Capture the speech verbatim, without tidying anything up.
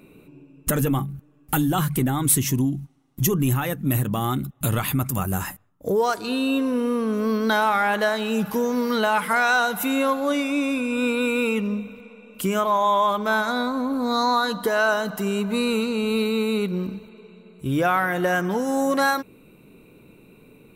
तर्जमा, अल्लाह के नाम से शुरू जो निहायत मेहरबान रहमत वाला है। व इन्ना अलैकुम लहाफिज़ीन किरामन कातिबीन यअलमून